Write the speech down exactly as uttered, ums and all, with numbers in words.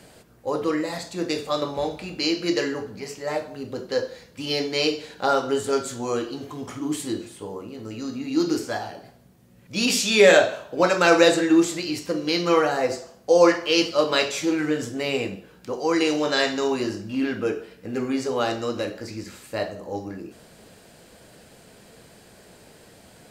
Although last year they found a monkey baby that looked just like me, but the D N A uh, results were inconclusive. So, you know, you, you, you decide. This year, one of my resolutions is to memorize all eight of my children's names. The only one I know is Gilbert, and the reason why I know that is because he's fat and ugly.